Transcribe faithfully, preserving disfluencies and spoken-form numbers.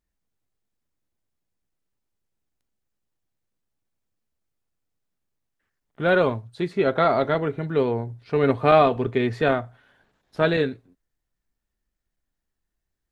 Claro, sí, sí, acá, acá por ejemplo, yo me enojaba porque decía, salen